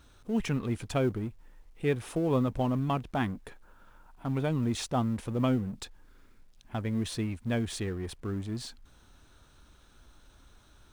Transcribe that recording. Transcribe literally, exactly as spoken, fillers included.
Fortunately for Toby, he had fallen upon a mud bank, and was only stunned for the moment, having received no serious bruises.